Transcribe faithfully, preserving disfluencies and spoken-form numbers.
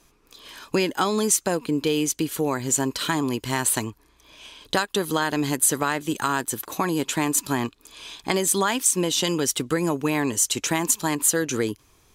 We had only spoken days before his untimely passing. Doctor Vladimir had survived the odds of cornea transplant, and his life's mission was to bring awareness to transplant surgery